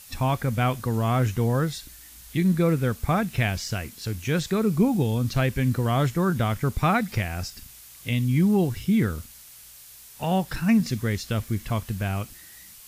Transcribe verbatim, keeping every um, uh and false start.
talk about garage doors, you can go to their podcast site. So just go to Google and type in Garage Door Doctor Podcast, and you will hear all kinds of great stuff we've talked about